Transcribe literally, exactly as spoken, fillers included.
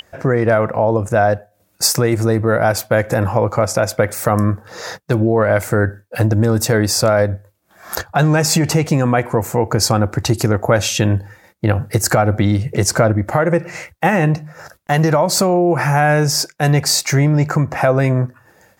separate out all of that slave labor aspect and Holocaust aspect from the war effort and the military side. Unless you're taking a micro focus on a particular question, you know, it's got to be it's got to be part of it. And and it also has an extremely compelling